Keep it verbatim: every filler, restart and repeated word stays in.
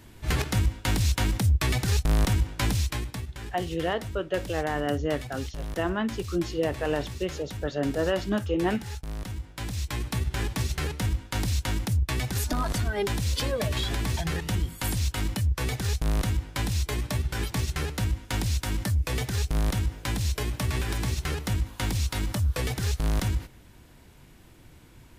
El jurat pot declarar desert el certamen si considera que les peces presentades no tenen Start time, duration and repeat.